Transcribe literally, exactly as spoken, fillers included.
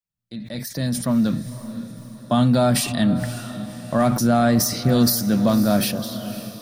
It extends from the Bangash and Orakzai hills to the Bangasas.